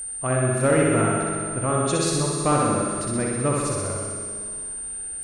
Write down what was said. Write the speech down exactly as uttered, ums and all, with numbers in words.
I am very bad, but I'm just not bad enough to make love to her.